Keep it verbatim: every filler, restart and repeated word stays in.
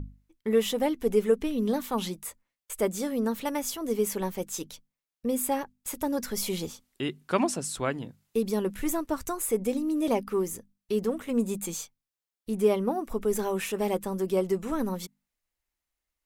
Le cheval peut développer une lymphangite, c'est-à-dire une inflammation des vaisseaux lymphatiques. Mais ça, c'est un autre sujet. Et comment ça se soigne ? Eh bien, le plus important, c'est d'éliminer la cause, et donc l'humidité. Idéalement, on proposera au cheval atteint de gale de boue un environnement